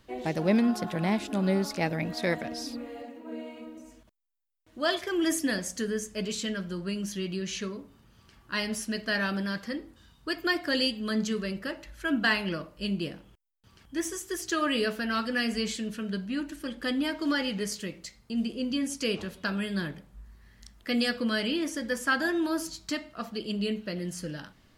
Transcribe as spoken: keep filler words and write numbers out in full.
by the Women's International News Gathering Service. Welcome listeners to this edition of the Wings Radio Show. I am Smita Ramanathan with my colleague Manju Venkat from Bangalore, India. This is the story of an organization from the beautiful Kanyakumari district in the Indian state of Tamil Nadu. Kanyakumari is at the southernmost tip of the Indian peninsula.